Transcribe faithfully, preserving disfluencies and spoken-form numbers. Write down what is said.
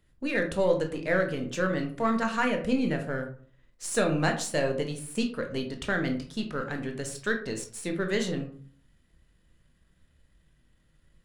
We are told that the arrogant German formed a high opinion of her, so much so that he secretly determined to keep her under the strictest supervision.